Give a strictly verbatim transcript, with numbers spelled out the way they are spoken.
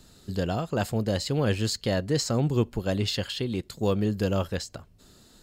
dollars, la fondation a jusqu'à décembre pour aller chercher les trois mille dollars restants.